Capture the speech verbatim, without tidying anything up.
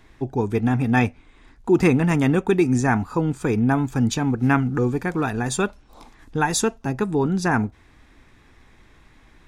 của Việt Nam hiện nay. Cụ thể, Ngân hàng Nhà nước quyết định giảm không phẩy năm phần trăm một năm đối với các loại lãi suất. Lãi suất tái cấp vốn giảm